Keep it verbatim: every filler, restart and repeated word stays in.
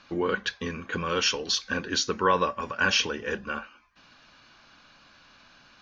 worked in commercials and is the brother of Ashley Edner.